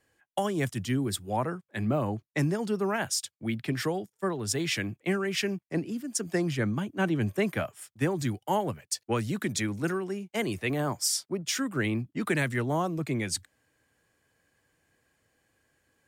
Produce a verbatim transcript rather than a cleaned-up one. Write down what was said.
All you have to do is water and mow, and they'll do the rest. Weed control, fertilization, aeration, and even some things you might not even think of. They'll do all of it, while you can do literally anything else. With TruGreen, you can have your lawn looking as